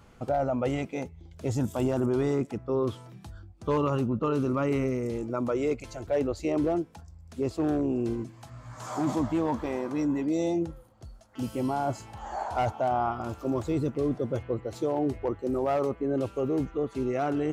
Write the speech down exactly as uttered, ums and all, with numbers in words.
acá de Lambayeque, es el payar bebé que todos, todos los agricultores del Valle Lambayeque, Chancay lo siembran, y es un, un cultivo que rinde bien y que más hasta, como se dice, producto para exportación, porque Novagro tiene los productos ideales